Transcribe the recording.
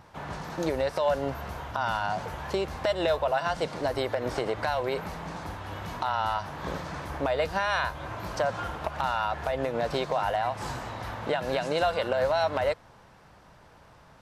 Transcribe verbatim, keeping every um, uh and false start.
อยู่ในโซนที่เต้นเร็วกว่าหนึ่งร้อยห้าสิบนาทีเป็นสี่สิบเก้าวิหมายเลขห้าจะไปหนึ่งนาทีกว่าแล้วอย่างอย่างนี้เราเห็นเลยว่าหมายเลข